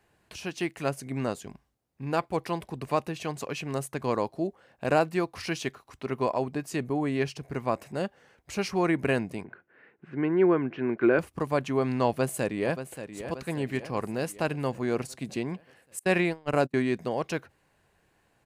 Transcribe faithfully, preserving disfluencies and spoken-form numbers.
trzeciej klasy gimnazjum. Na początku dwa tysiące osiemnastego roku Radio Krzysiek, którego audycje były jeszcze prywatne, przeszło rebranding. Zmieniłem dżingle, wprowadziłem nowe serie, Spotkanie wieczorne, Stary Nowojorski Dzień, serię Radio Jednooczek,